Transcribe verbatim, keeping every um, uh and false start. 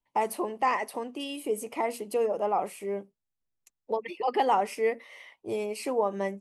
哎，从大从第一学期开始就有的老师，我们有个老师，也是我们